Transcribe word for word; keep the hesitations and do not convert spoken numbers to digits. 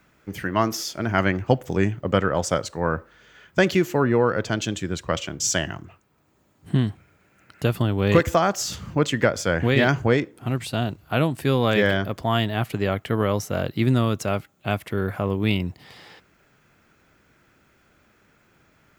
in three months and having, hopefully, a better LSAT score. Thank you for your attention to this question, Sam. Hmm. Definitely wait. Quick thoughts? What's your gut say? Wait. Yeah, wait. one hundred percent. I don't feel like yeah. applying after the October LSAT, even though it's af- after Halloween.